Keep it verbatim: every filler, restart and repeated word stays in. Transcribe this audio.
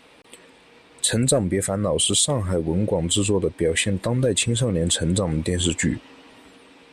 成长别烦恼是上海文广制作的表现当代青少年成长的电视剧。